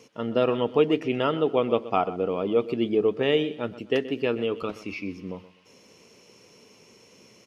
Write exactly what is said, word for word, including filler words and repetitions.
Andarono poi declinando quando apparvero, agli occhi degli europei, antitetiche al neoclassicismo.